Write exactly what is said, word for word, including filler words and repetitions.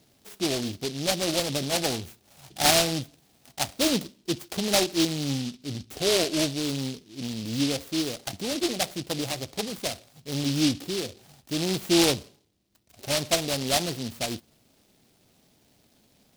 stories, but never one of the novels. And I think it's coming out in, in Tor over in, in the U S A. I don't think it actually probably has a publisher in the U K. They need to try and find it on the Amazon site.